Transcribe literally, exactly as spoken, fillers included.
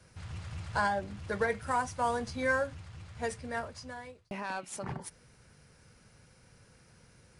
Uh, the Red Cross volunteer has come out tonight. We have some